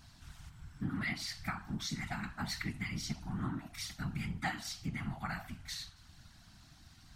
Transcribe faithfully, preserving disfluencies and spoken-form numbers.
Només cal considerar els criteris econòmics, ambientals i demogràfics.